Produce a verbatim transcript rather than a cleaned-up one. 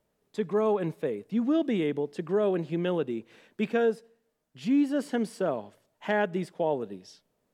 to grow in faith. You will be able to grow in humility because Jesus himself had these qualities.